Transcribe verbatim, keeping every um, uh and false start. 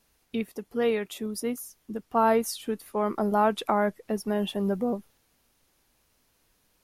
If the player chooses, the pies should form a large arc as mentioned above.